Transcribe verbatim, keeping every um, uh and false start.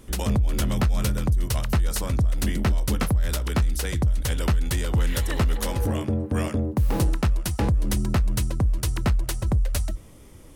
One one, them a go on, let them too hot for your suntan. We walk with the fire that we name Satan. Ella when they when that's where we come from. Run.